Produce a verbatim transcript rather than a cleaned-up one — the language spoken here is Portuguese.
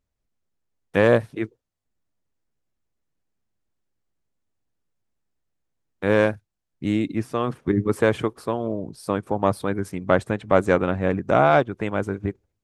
É, e- é, e, e são, e você achou que são, são informações assim bastante baseadas na realidade ou tem mais a ver?